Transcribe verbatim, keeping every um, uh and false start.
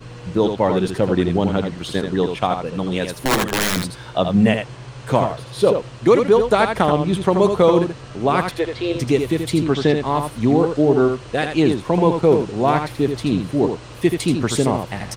Built Bar that is covered in one hundred percent real chocolate and only has four grams of net carbs. So go to built dot com, use promo code locked fifteen to get fifteen percent off your order. That is promo code locked fifteen for fifteen percent off at